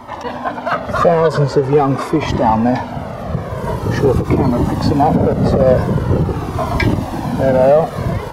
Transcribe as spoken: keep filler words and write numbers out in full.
Thousands of young fish down there. I'm sure if the camera picks them up, but uh, there they are.